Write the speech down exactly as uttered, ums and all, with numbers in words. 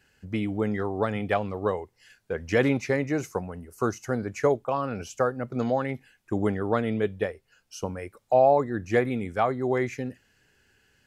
be when you're running down the road. The jetting changes from when you first turn the choke on and it's starting up in the morning to when you're running midday. So make all your jetting evaluation